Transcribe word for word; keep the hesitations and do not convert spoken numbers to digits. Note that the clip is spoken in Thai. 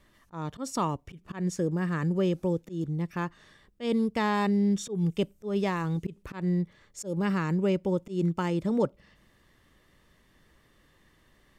ทดสอบผลิตภัณฑ์เสริมอาหารเวย์โปรตีนนะคะเป็นการสุ่มเก็บตัวอย่างผลิตภัณฑ์เสริมอาหารเวย์โปรตีนไปทั้งหมด